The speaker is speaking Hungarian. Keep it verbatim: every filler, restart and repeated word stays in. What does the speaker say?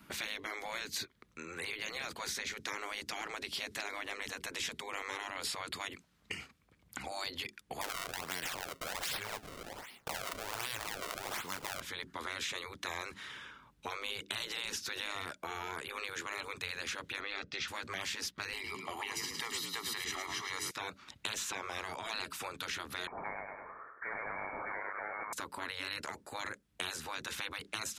fejében volt. Ugye nyilatkozta is utána, hogy itt a harmadik hét tényleg, ahogy említetted, és a túra már arról szólt, hogy hogy Filippa verseny után, ami egyrészt ugye a júniusban elhunyt édesapja miatt is volt, másrészt pedig, ahogy ezt többször, többször is hangsúlyozta, ez számára a legfontosabb verseny a karrierét, akkor ez volt a fejben, hogy ezt